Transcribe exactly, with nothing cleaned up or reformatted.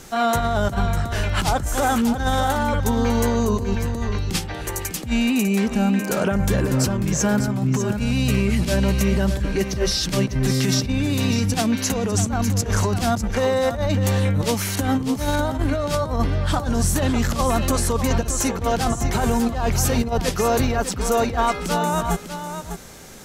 حقم نبود دیدم دارم دلتا میزنم و بریدن و دیدم توی چشمایی تو کشیدم تو رو سمت خودم هی گفتم نرو هنوزه میخوام تو صبح یه دست سیگارم پلوم یه عکس یادگاری از روزای اول